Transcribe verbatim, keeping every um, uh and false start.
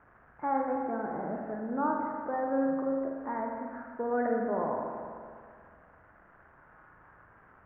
Alison is not very good at volleyball.